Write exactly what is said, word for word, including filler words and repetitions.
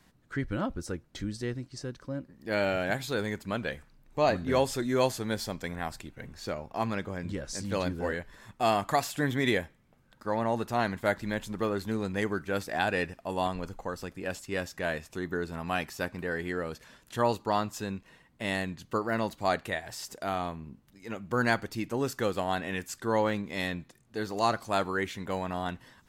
creeping up. It's like Tuesday, I think you said, Clint. Uh, actually, I think it's Monday. But Monday. you also you also missed something in housekeeping, so I'm gonna go ahead and, yes, and fill in that. for you. Uh, Across the Streams Media, growing all the time. In fact, he mentioned the Brothers Newland. They were just added, along with, of course, like the S T S guys, Three Beers and a Mic, Secondary Heroes, Charles Bronson and Burt Reynolds podcast. Um, you know, Burn Appetit. The list goes on, and it's growing, and there's a lot of collaboration going on.